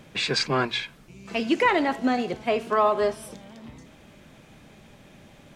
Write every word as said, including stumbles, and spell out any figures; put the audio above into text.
It's just lunch. Hey, you got enough money to pay for all this?